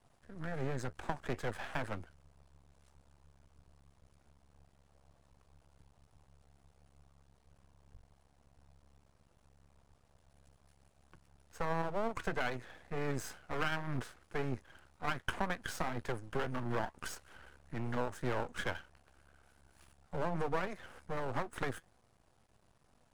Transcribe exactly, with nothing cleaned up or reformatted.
It really is a pocket of heaven. So our walk today is around the iconic site of Brimham Rocks in North Yorkshire. Along the way we'll hopefully